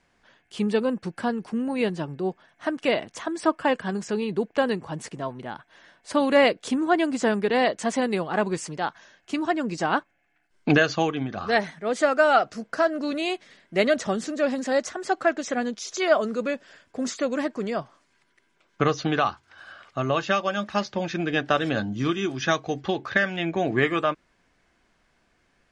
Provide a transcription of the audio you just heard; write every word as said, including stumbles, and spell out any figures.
김정은 북한 국무위원장도 함께 참석할 가능성이 높다는 관측이 나옵니다. 서울의 김환영 기자 연결해 자세한 내용 알아보겠습니다. 김환영 기자. 네, 서울입니다. 네, 러시아가 북한군이 내년 전승절 행사에 참석할 것이라는 취지의 언급을 공식적으로 했군요. 그렇습니다. 러시아 관영 타스 통신 등에 따르면 유리 우샤코프 크렘린궁 외교담